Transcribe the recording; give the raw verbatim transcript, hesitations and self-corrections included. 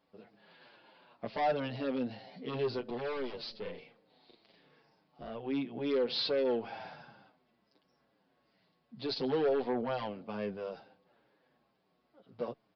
Our Father in heaven, it is a glorious day. Uh, we we are so just a little overwhelmed by the the